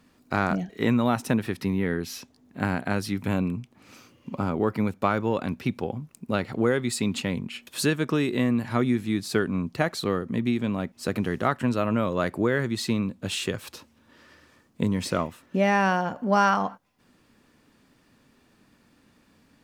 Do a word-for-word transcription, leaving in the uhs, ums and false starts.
Uh, yeah. In the last ten to fifteen years, uh, as you've been uh, working with Bible and people, like where have you seen change? Specifically in how you viewed certain texts or maybe even like secondary doctrines, I don't know. Like where have you seen a shift in yourself? Yeah, wow.